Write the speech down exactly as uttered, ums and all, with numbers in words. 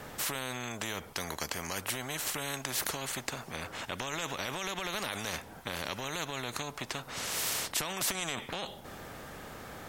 프렌드였던 것 같아요. My dreamy friend is 커피 피터. 네. 애벌레, 애벌레 벌레가 낫네. 네. 애벌레 벌레 커피 피터. 정승희님, 어?